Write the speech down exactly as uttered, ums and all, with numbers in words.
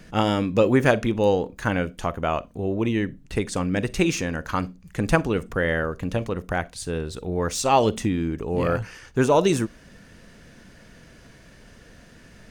Um, but we've had people kind of talk about, well, what are your takes on meditation or con- contemplative prayer or contemplative practices or solitude or yeah. there's all these